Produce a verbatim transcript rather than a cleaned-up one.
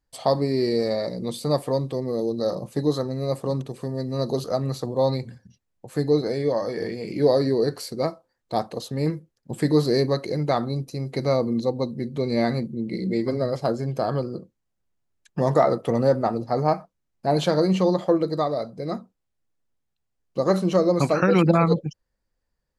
أصحابي نصنا فرونت وفي جزء مننا فرونت وفي مننا جزء أمن سيبراني، وفي جزء يو يو أي يو إكس ده بتاع التصميم، وفي جزء إيه باك إند. عاملين تيم كده بنظبط بيه الدنيا يعني، بيجي بيجي لنا ناس عايزين تعمل مواقع إلكترونية بنعملها لها. يعني شغالين شغل حر كده على قدنا لغاية إن شاء الله طب مستعدين حلو ده. نشوف حاجة.